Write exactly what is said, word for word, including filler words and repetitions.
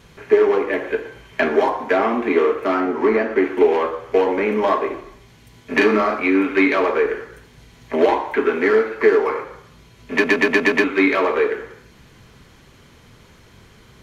stairway exit and walk down to your assigned re-entry floor or main lobby. Do not use the elevator. Walk to the nearest stairway. Do, do, do, do, do the elevator.